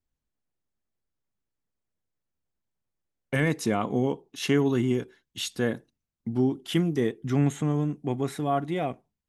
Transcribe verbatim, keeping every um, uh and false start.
Evet ya, o şey olayı işte, bu kimdi? Jon Snow'un babası vardı ya,